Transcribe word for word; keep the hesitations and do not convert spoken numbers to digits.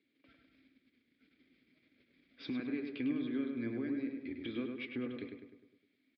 смотреть кино звездные войны эпизод четвертый